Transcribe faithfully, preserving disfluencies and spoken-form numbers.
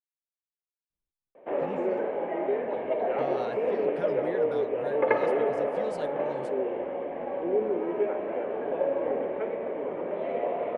How do you feel? Uh, I feel kind of weird about Greg Gillespie because it feels like one of those